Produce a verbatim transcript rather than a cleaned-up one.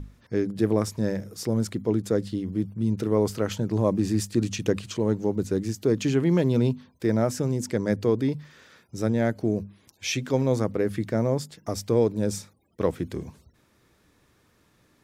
kde vlastne slovenskí policajti by, by im trvalo strašne dlho, aby zistili, či taký človek vôbec existuje. Čiže vymenili tie násilnícke metódy za nejakú šikovnosť a prefíkanosť a z toho dnes profitujú.